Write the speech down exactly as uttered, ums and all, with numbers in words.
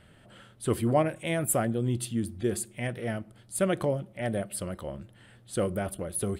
So if you want an and sign, you'll need to use this and amp, semicolon, and amp, semicolon. So that's why. So